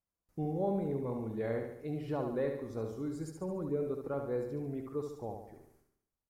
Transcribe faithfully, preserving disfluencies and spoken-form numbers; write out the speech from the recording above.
Um homem e uma mulher em jalecos azuis estão olhando através de um microscópio.